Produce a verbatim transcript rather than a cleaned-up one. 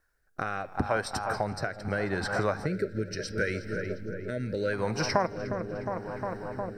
uh, post-contact meters, because I think it would just be unbelievable. I'm just trying to... Trying to, trying to, trying to, trying to